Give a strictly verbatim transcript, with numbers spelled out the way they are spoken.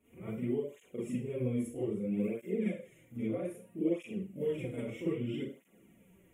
от его повседневного использования. На теле девайс очень-очень хорошо лежит